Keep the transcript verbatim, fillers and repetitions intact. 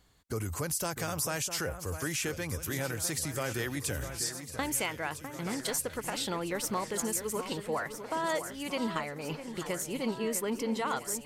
Go to quince.com slash trip for free shipping and three sixty-five day returns. I'm Sandra, and I'm just the professional your small business was looking for. But you didn't hire me because you didn't use LinkedIn Jobs.